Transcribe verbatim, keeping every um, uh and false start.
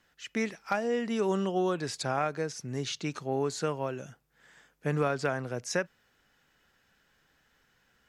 spielt all die Unruhe des Tages nicht die große Rolle. Wenn du also ein Rezept